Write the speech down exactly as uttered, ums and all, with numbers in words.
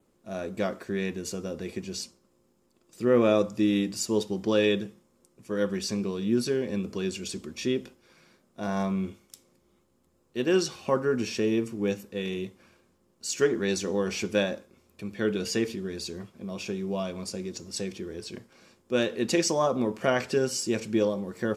uh, got created so that they could just throw out the disposable blade for every single user, and the blades are super cheap. Um, it is harder to shave with a straight razor or a chevette compared to a safety razor, and I'll show you why once I get to the safety razor. But it takes a lot more practice. You have to be a lot more careful